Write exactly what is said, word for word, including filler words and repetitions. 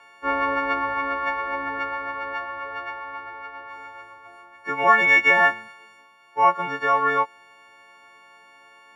Good morning again. Welcome to Del Rio.